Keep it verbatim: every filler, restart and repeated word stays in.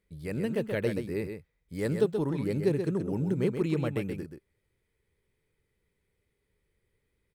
என்னங்க கடை இது? எந்த பொருள் எங்க இருக்குன்னு ஒண்ணுமே புரிய மாட்டேங்குது.